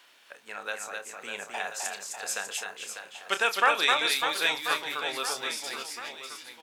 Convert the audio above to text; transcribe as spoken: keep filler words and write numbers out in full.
You know, that's, you know, like that's being like, a pest, essentially. essentially. But that's but probably a useful thing for people listening to